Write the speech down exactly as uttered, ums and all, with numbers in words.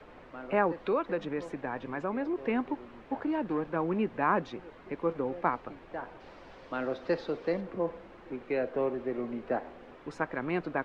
É autor da diversidade, mas, ao mesmo tempo, o criador da unidade, recordou o Papa. Mas, ao mesmo tempo, o criador da unidade. O sacramento da